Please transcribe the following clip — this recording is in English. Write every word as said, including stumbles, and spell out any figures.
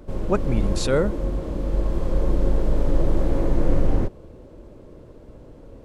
What meeting, sir?